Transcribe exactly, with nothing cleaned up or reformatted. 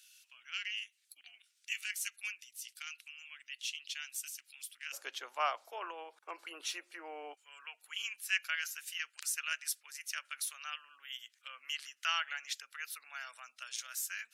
apărării, cu diverse condiții, ca într-un număr de cinci ani să se construiască ceva acolo, în principiu locuințe care să fie puse la dispoziția personalului militar la niște prețuri mai avantajoase.